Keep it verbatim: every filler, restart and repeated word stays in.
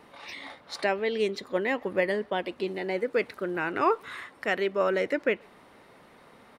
Stove వెలిగించుకొని ఒక వెడల్పాటి గిన్నె అనేది పెట్టుకున్నాను. కర్రీ బౌల్ అయితే పెట్